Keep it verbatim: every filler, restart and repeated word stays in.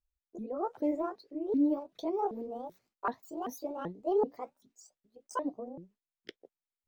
Il représente l'Union camerounaise, parti national démocratique du Cameroun.